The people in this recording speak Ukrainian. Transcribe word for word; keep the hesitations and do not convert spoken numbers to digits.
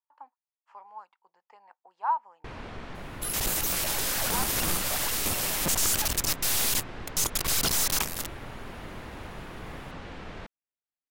формують у дитини уявлення.